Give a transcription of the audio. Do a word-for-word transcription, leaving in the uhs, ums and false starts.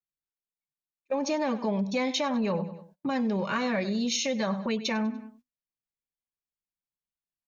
中间的拱肩上有曼努埃尔一世的徽章。